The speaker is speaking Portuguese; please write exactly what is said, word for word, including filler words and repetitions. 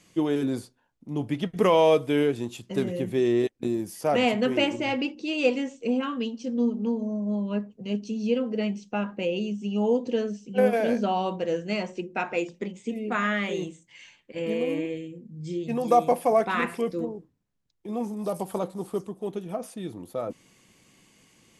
viu eles no Big Brother, a gente teve que ver eles, sabe? É, Tipo, não em- percebe que eles realmente não, não atingiram grandes papéis em outras, em outras é, obras, né? Assim, papéis sim, sim. principais, E não, é, de, e não dá pra de falar que não foi impacto. por, e não, não dá para falar que não foi por conta de racismo, sabe?